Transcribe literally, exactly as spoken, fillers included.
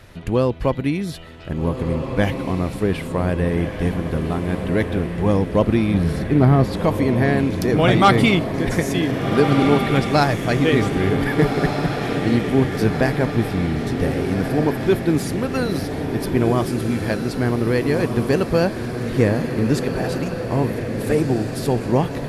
Dwell Properties, and welcoming back on a fresh Friday, Devin De Lange, Director of Dwell Properties, in the house, coffee in hand. Dev, morning, Maki. Good to see you. Living the North Coast life. How you doing, And you brought uh, back up with you today in the form of Clifton Smithers. It's been a while since we've had this man on the radio, a developer here in this capacity of Fable Salt Rock.